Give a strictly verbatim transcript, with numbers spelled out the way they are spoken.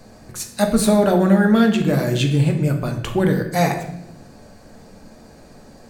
Next episode, I want to remind you guys, you can hit me up on Twitter at